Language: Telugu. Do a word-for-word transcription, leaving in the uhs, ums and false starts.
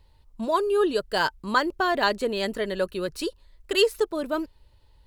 మోన్యూల్ యొక్క మన్పా రాజ్య నియంత్రణలోకి వచ్చి క్రీస్తు పూర్వం